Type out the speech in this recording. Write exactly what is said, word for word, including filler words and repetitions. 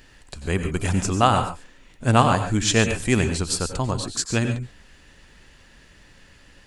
The Weber began to laugh, and I, who shared the feelings of Sir Thomas, exclaimed,